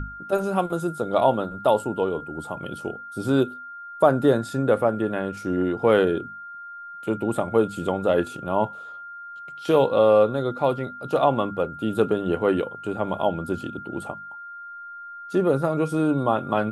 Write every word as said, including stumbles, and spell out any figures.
但是他们是整个澳门到处都有赌场，没错，只是饭店新的饭店那一区会就赌场会集中在一起，然后就呃那个靠近就澳门本地这边也会有，就是他们澳门自己的赌场，基本上就是蛮蛮